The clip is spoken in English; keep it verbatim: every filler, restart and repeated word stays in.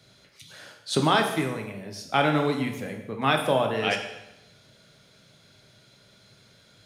So my feeling is, I don't know what you think, but my thought is, I,